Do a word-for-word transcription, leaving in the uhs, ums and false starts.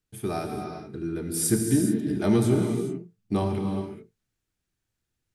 في العالم؟ المسيسيبي، الامازون، نهر